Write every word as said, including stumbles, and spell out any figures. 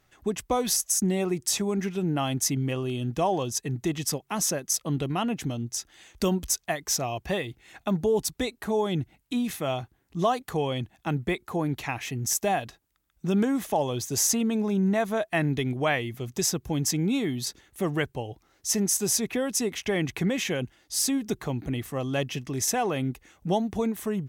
which boasts nearly two hundred ninety million dollars in digital assets under management, dumped X R P and bought Bitcoin, Ether, Litecoin and Bitcoin Cash instead. The move follows the seemingly never-ending wave of disappointing news for Ripple, since the Security Exchange Commission sued the company for allegedly selling one point three